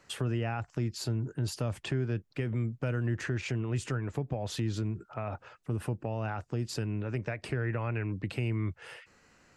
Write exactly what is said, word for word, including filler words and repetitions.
for the athletes and, and stuff too, that give them better nutrition, at least during the football season, uh, for the football athletes. And I think that carried on and became